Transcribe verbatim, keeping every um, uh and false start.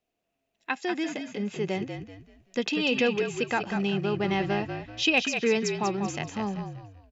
After this incident, the teenager would seek out her neighbor whenever she experienced problems at home.